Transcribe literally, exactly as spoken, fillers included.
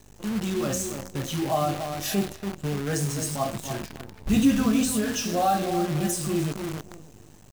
in the U S that you are fit for residency spot surgery? Did you do research while you were in med school?